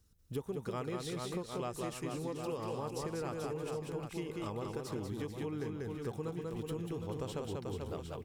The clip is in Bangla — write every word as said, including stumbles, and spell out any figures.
যখন গানের শিক্ষক ক্লাসে শুধুমাত্র আমার ছেলের আচরণ সম্পর্কে আমার কাছে অভিযোগ করলেন, তখন আমি প্রচন্ড হতাশা বোধ করলাম।